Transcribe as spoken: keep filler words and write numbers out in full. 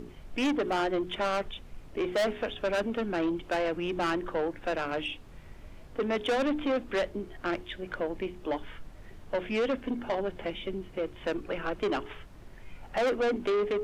be the man in charge, these efforts were undermined by a wee man called Farage. The majority of Britain actually called his bluff. Of European politicians they had simply had enough. Out went David